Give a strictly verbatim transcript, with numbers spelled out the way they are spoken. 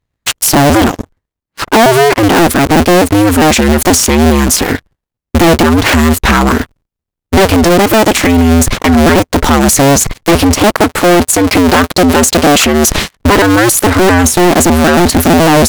So little. Over and over they gave me a version of the same answer. They don't have power. They can deliver the trainings and write the policies, they can take reports and conduct investigations, but unless the harasser is a relatively low